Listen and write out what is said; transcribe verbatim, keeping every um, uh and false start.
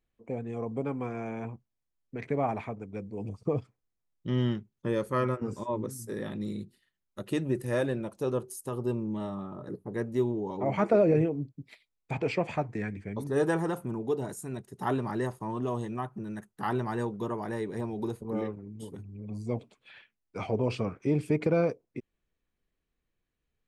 يعني ربنا ما ما يكتبها على حد بجد والله. امم هي فعلا بس اه بس يعني اكيد بيتهيألي انك تقدر تستخدم آه، الحاجات دي و... او و... حتى يعني تحت اشراف حد، يعني اصل فاهمني. هي ده الهدف من وجودها اساسا، انك تتعلم عليها، فهو لو هيمنعك من انك تتعلم عليها وتجرب عليها يبقى هي موجوده في الكليه. مش فاهم. بالظبط. حداشر، ايه الفكره